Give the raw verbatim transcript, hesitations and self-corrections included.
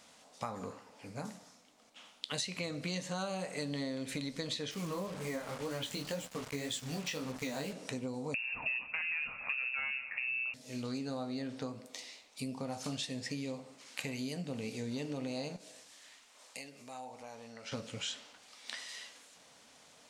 Pablo, ¿verdad? Así que empieza en el Filipenses uno, y algunas citas, porque es mucho lo que hay, pero bueno. El oído abierto y un corazón sencillo, creyéndole y oyéndole a Él, Él va a obrar en nosotros.